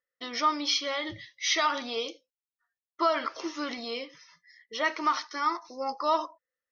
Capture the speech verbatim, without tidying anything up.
de Jean-Michel Charlier, Paul Couvelier, Jacques Martin ou encore